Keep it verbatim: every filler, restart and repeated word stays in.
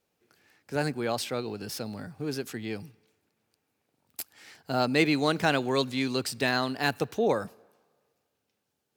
Because I think we all struggle with this somewhere. Who is it for you? Uh, maybe one kind of worldview looks down at the poor.